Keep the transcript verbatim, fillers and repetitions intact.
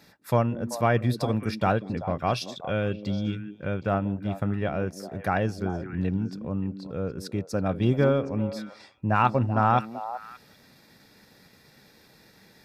von zwei düsteren Gestalten überrascht, äh, die äh, dann die Familie als Geisel nimmt und äh, es geht seiner Wege und nach und nach